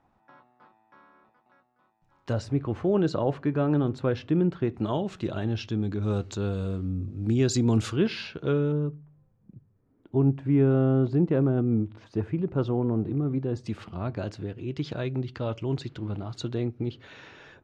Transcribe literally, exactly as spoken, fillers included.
Das Mikrofon ist aufgegangen und zwei Stimmen treten auf. Die eine Stimme gehört äh, mir, Simon Frisch. Äh, und wir sind ja immer sehr viele Personen und immer wieder ist die Frage, als wer rede ich eigentlich gerade? Lohnt sich darüber nachzudenken. Ich